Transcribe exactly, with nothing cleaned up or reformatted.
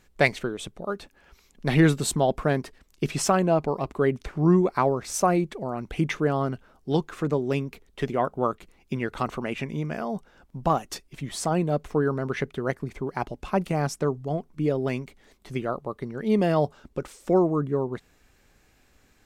Thanks for your support. Now here's the small print. If you sign up or upgrade through our site or on Patreon, look for the link to the artwork in your confirmation email. But if you sign up for your membership directly through Apple Podcasts, there won't be a link to the artwork in your email, but forward your re-